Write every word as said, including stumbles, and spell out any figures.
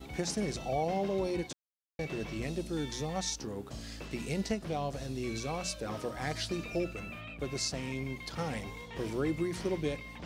Piston is all the way to center. At the end of your exhaust stroke, the intake valve and the exhaust valve are actually open for the same time, for a very brief little bit,